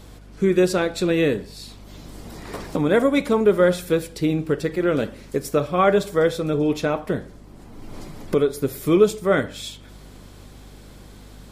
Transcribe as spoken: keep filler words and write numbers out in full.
who this actually is. And whenever we come to verse fifteen particularly, it's the hardest verse in the whole chapter. But it's the fullest verse